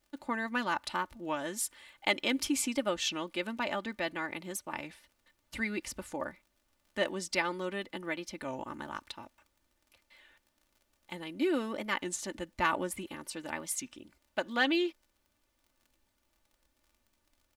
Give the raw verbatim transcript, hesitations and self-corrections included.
the corner of my laptop was an M T C devotional given by Elder Bednar and his wife three weeks before that was downloaded and ready to go on my laptop. And I knew in that instant that that was the answer that I was seeking. But let me